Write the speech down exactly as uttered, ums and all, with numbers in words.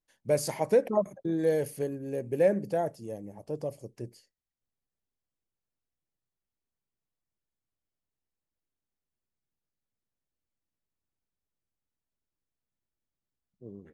بس حاططها في ال... في البلان بتاعتي، يعني حاططها في خطتي.